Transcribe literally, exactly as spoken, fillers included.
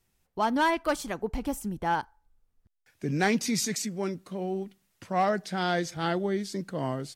완화할 것이라고 밝혔습니다. The nineteen sixty-one code prioritized highways and cars